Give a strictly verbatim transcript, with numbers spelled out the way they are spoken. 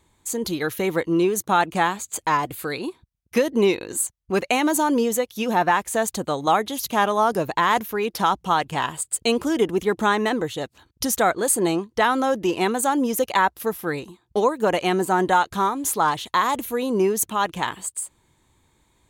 Listen to your favorite news podcasts ad-free? Good news! With Amazon Music, you have access to the largest catalog of ad-free top podcasts included with your Prime membership. To start listening, download the Amazon Music app for free or go to amazon.com slash ad-free news podcasts.